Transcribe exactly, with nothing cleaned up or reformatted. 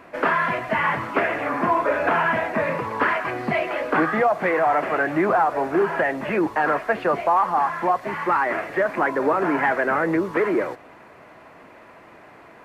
With your paid order for the new album, we'll send you an official Baja floppy flyer, just like the one we have in our new video.